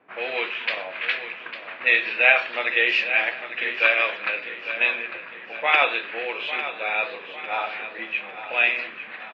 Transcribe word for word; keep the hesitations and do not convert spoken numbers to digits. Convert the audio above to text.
Forward, the Disaster Mitigation Act of two thousand as amended requires the Board of Supervisors to adopt a regional plan